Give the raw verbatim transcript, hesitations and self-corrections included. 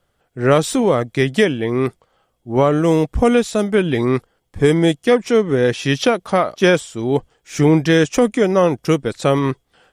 Rasua Gegeling, Walung Polisambeling, Pemi Capture Shishaka Jesu, Shunde Chokyo Nan Trubetsam,